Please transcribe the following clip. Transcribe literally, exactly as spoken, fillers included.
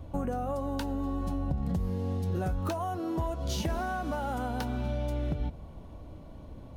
đâu là con một cha mà